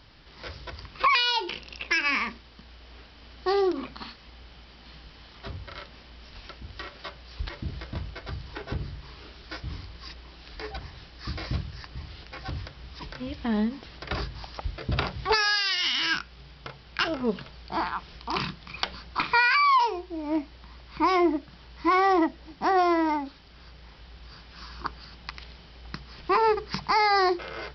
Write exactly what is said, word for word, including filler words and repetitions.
Hey, bud. Oh.